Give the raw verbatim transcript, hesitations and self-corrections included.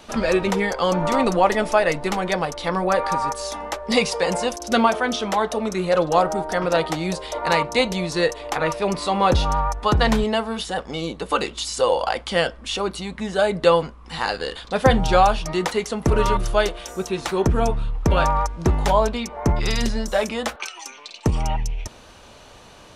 I'm editing here. Um, during the water gun fight, I didn't want to get my camera wet because it's expensive. So then my friend Shamar told me that he had a waterproof camera that I could use, and I did use it, and I filmed so much, but then he never sent me the footage, so I can't show it to you because I don't have it. My friend Josh did take some footage of the fight with his GoPro, but the quality isn't that good.